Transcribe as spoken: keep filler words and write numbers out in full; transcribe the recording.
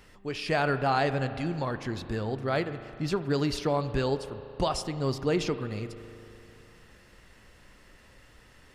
with Shatter Dive and a Dune Marchers build, right? I mean, these are really strong builds for busting those glacial grenades.